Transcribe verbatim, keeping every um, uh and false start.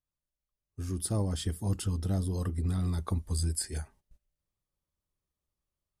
Rzucała się w oczy od razu oryginalna kompozycja.